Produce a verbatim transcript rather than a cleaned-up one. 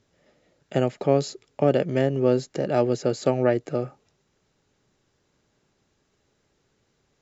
and of course all that meant was that I was a songwriter